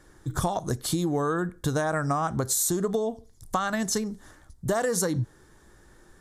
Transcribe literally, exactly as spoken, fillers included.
caught the key word to that or not, but suitable financing, that is a